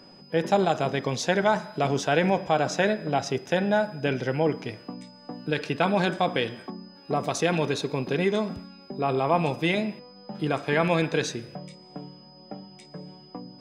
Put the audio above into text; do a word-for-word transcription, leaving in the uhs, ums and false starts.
Estas latas de conservas las usaremos para hacer la cisterna del remolque. Les quitamos el papel, las vaciamos de su contenido, las lavamos bien y las pegamos entre sí.